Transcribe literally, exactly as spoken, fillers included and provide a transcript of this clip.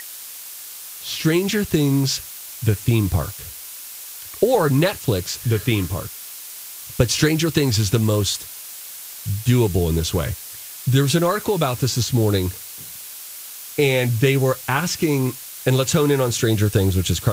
Stranger Things, the theme park. Or Netflix, the theme park. But Stranger Things is the most doable in this way. There was an article about this this morning, and they were asking, and let's hone in on Stranger Things, which is